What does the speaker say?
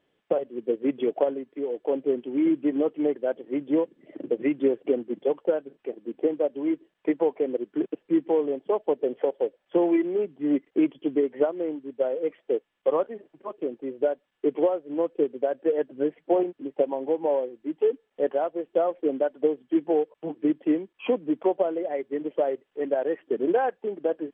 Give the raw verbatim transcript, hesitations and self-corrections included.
with the video quality or content. We did not make that video. The videos can be doctored, can be tampered with, people can replace people, and so forth and so forth. So we need it to be examined by experts. But what is important is that it was noted that at this point, Mister Mangoma was beaten at Harvest House, and that those people who beat him should be properly identified and arrested. And I think that is